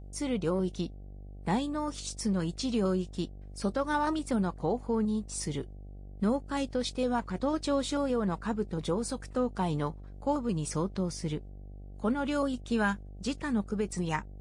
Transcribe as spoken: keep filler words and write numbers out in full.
する領域。大脳皮質の一領域、外側溝の後方に位置する。脳界としては下頭頂小葉の下部と上側頭界の後部に相当する。この領域は自他の区別や